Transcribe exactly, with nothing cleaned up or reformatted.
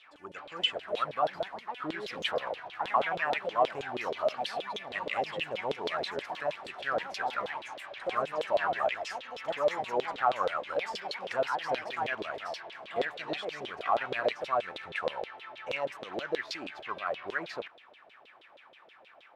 With the push of one button, cruise control, automatic locking wheel hubs, and engine immobilizer theft deterrent system, front fog lights, twelve volt power outlets, dust sensing headlights, air conditioning with automatic climate control, and the leather seats provide great support.